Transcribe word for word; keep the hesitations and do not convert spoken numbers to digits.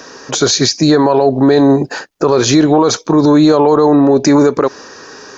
Assistíem a l'augment de les gírgoles produïa alhora un motiu de preocupació.